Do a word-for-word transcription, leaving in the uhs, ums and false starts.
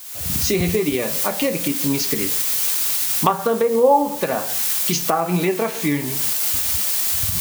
se referia àquele que tinha escrito. Mas também outra que estava em letra firme.